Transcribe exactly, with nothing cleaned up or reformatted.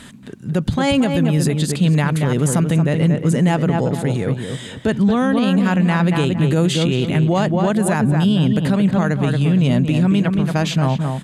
the playing, the playing of the music, of the music just came naturally. It was something that in, was inevitable, inevitable for you. For you. But, but learning, learning how to navigate, navigate negotiate, negotiate, and what, what, what does that mean? Becoming, becoming part of a union, union becoming, becoming a professional, professional